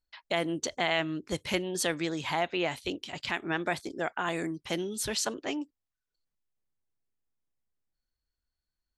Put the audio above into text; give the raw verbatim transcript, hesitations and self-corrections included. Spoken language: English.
And um, the pins are really heavy. I think, I can't remember, I think they're iron pins or something.